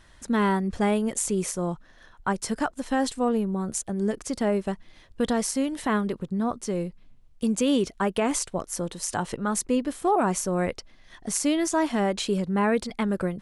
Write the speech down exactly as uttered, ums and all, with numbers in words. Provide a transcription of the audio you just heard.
Man playing at seesaw. I took up the first volume once and looked it over, but I soon found it would not do. Indeed, I guessed what sort of stuff it must be before I saw it. As soon as I heard she had married an emigrant,